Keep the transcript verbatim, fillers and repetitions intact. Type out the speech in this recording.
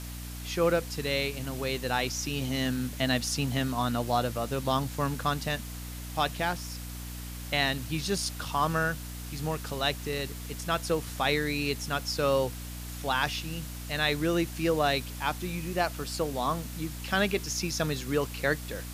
showed up today in a way that I see him, and I've seen him on a lot of other long-form content podcasts. And he's just calmer. He's more collected. It's not so fiery. It's not so flashy. And I really feel like after you do that for so long, you kind of get to see some of his real character.